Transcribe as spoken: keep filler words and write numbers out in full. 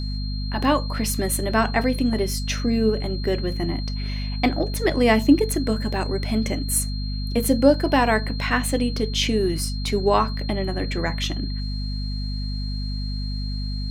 about Christmas and about everything that is true and good within it. And ultimately, I think it's a book about repentance. It's a book about our capacity to choose to walk in another direction.